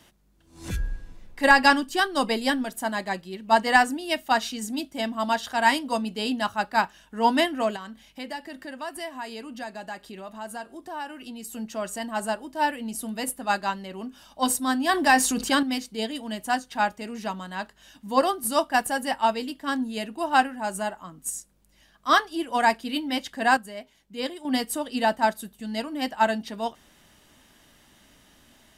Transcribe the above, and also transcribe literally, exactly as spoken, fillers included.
Քրագանության Նոբելյան մրցանակագիր, բادرազմի եւ ֆաշիզմի թեմ համաշխարհային կոմիտեի նախագահ Ռոմեն Ռոլան հետաքրքրված է հայերու ճակատագիրով հազար ութ հարյուր իննսունչորսին հազար ութ հարյուր իննսունվեց թվականներուն Օսմանյան գայսրության մեջ դեղի ունեցած չարթերու ժամանակ, որոնց զոհկացած է ավելի քան երկու հարյուր հազար անց։ Ան իր օրակիրին մեջ գրած է դեղի ունեցող իրադարձություններուն հետ առնչվող